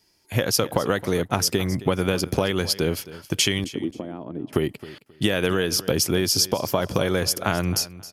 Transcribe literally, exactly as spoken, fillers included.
hit us up quite regularly asking whether there's a playlist of the tunes that we play out on each week. Yeah, there is, basically. It's a Spotify playlist, and